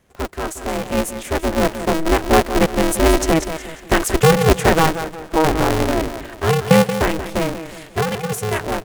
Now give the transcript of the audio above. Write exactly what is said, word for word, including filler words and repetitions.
Podcast name is Trevor Wood from Network Midlands Limited. Thanks for joining me, Trevor. All right, I'm good, thank you. Now when it comes to network